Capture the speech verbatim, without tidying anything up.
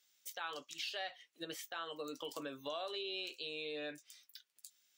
stalno piše i da me stalno govori koliko me voli i